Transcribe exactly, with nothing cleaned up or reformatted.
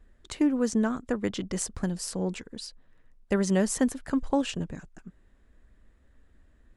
Tude was not the rigid discipline of soldiers. There was no sense of compulsion about them.